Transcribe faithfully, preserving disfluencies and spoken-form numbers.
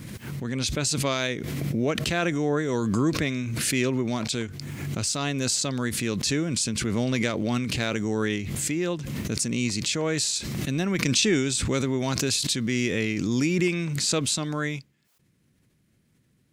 We're going to specify what category or grouping field we want to assign this summary field to, and since we've only got one category field, that's an easy choice. And then we can choose whether we want this to be a leading subsummary